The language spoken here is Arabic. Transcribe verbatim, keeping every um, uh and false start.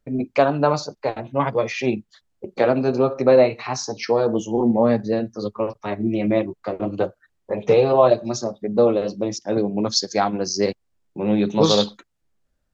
ان الكلام ده مثلا كان ألفين وواحد وعشرين. الكلام ده دلوقتي بدأ يتحسن شويه بظهور مواهب زي انت ذكرت يمين يامال والكلام ده. انت ايه رايك مثلا في الدوري الاسباني السنه دي والمنافسه فيه عامله ازاي من وجهه بص نظرك؟